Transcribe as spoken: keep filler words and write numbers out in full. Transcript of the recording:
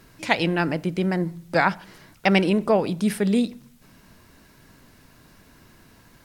kan ende om, at det er det, man gør, at man indgår i de forlig.